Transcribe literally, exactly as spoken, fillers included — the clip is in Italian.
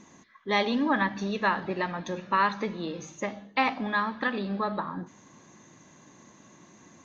La lingua nativa della maggior parte di esse è un'altra lingua bantu.